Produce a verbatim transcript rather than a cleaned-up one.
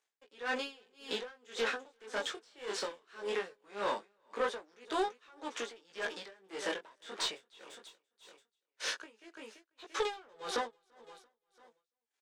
이란이 이란 주재 한국 대사 초치해서 항의를 했고요. 그러자 우리도 한국 주재 이란, 이란 대사를 맞초치했죠. 그러니까 이게, 그러니까 이게 해프닝을 넘어서